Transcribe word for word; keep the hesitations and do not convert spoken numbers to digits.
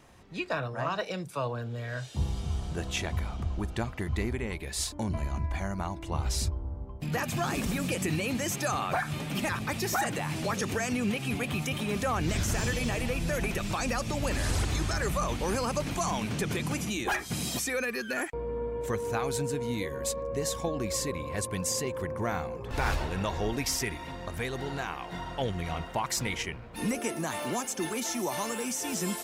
You got a right? lot of info in there. The Checkup with Doctor David Agus, only on Paramount Plus. That's right, you get to name this dog. Yeah, I just said that. Watch a brand new Nicky, Ricky, Dicky, and Dawn next Saturday night at eight thirty to find out the winner. You better vote or he'll have a bone to pick with you. See what I did there? For thousands of years, this holy city has been sacred ground. Battle in the Holy City. Available now, only on Fox Nation. Nick at Night wants to wish you a holiday season